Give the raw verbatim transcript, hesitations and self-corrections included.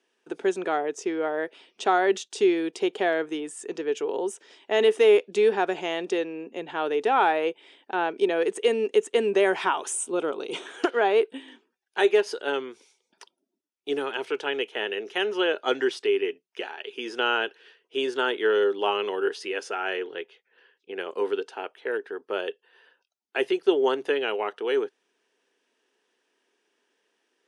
the prison guards who are charged to take care of these individuals. And if they do have a hand in, in how they die, um, you know, it's in it's in their house, literally, right? I guess, um, you know, after talking to Ken, and Ken's an understated guy. He's not he's not your Law and Order C S I, like, you know, over the top character. But I think the one thing I walked away with